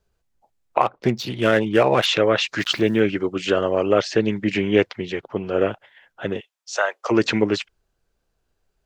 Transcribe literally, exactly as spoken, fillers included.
Baktın ki yani yavaş yavaş güçleniyor gibi bu canavarlar. Senin gücün yetmeyecek bunlara. Hani sen kılıç mılıç